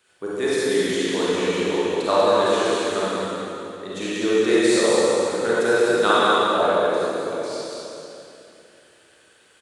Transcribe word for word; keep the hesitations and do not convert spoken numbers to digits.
With this view, she told Jujubal to tell her mistress to come in, and Jujubal did so. The princess did not